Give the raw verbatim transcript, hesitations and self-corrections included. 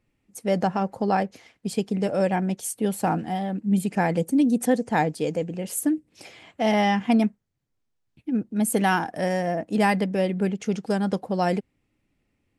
ve daha kolay bir şekilde öğrenmek istiyorsan e, müzik aletini gitarı tercih edebilirsin. E, hani mesela e, ileride böyle böyle çocuklarına da kolaylık